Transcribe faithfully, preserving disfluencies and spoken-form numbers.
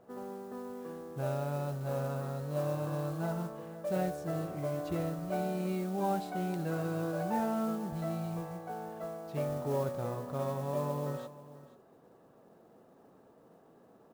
啦啦啦啦，再次遇见你，我喜乐洋溢。经过祷告后。